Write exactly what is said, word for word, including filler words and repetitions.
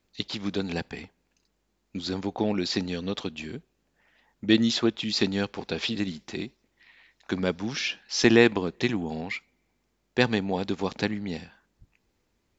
et qui vous donne la paix. Nous invoquons le Seigneur notre Dieu. Béni sois-tu, Seigneur, pour ta fidélité. Que ma bouche célèbre tes louanges. Permets-moi de voir ta lumière.